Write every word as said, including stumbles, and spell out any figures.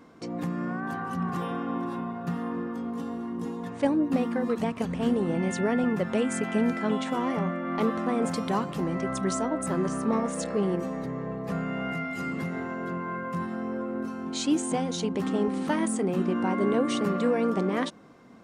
Filmmaker Rebecca Panian is running the Basic Income trial and plans to document its results on the small screen. She says she became fascinated by the notion during the national